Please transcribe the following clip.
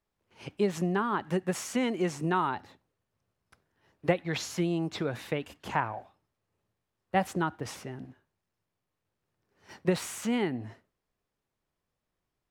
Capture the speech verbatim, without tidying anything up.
is not, the, the sin is not that you're singing to a fake cow. That's not the sin. The sin